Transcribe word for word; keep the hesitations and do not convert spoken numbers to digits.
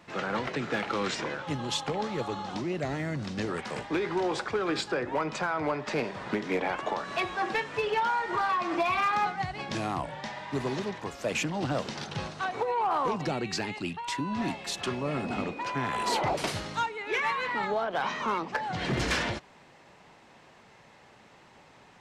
But I don't think that goes there. In the story of a gridiron miracle. League rules clearly state one town, one team. Meet me at half court. It's the fifty-yard line, Dad! Now, with a little professional help, Whoa. they've got exactly two weeks to learn how to pass. Are you yeah. ready? What a hunk.